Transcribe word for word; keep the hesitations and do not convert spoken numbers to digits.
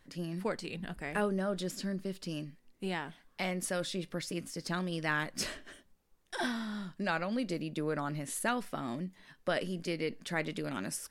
fourteen, okay. Oh, no, just turned fifteen. Yeah. And so she proceeds to tell me that not only did he do it on his cell phone, but he did it, tried to do it on a